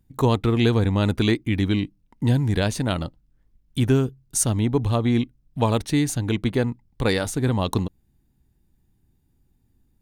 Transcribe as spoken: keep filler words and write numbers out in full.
ഈ ക്വാർട്ടറിലെ വരുമാനത്തിലെ ഇടിവിൽ ഞാൻ നിരാശനാണ്, ഇത് സമീപഭാവിയിൽ വളർച്ചയെ സങ്കൽപ്പിക്കാൻ പ്രയാസകരമാക്കുന്നു.